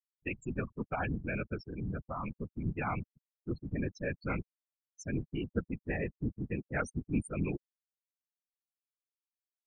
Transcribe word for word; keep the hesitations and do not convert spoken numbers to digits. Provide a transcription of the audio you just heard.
deckt sich auch total mit meiner persönlichen Erfahrung vor vielen Jahren, durch ich eine Zeit lang Sanitäter begleiten, die den ersten Hilfe